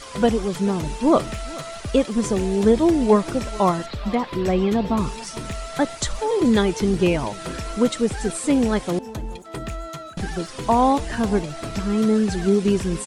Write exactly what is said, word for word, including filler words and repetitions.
But it was not a book. It was a little work of art that lay in a box. A toy nightingale, which was to sing like a... It was all covered with diamonds, rubies, and